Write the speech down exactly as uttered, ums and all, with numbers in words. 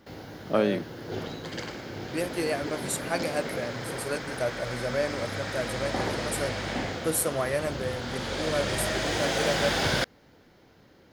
ايوه. بيحكي يعني ما فيش حاجة هادفة، يعني المسلسلات بتاعت زمان والأفلام بتاعت زمان كان في مثلا قصة معينة ب- بيحكوها بيسردوها كده، فاهم؟